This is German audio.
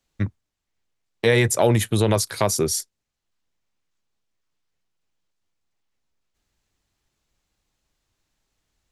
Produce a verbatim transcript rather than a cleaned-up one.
Er jetzt auch nicht besonders krass ist.